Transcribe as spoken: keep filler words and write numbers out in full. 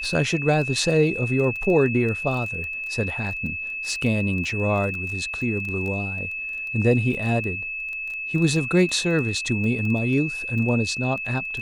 "Yes, I should rather say of your poor dear father," said Hatton, scanning Gerard with his clear blue eye, and then he added, "He was of great service to me in my youth, and one is not apt to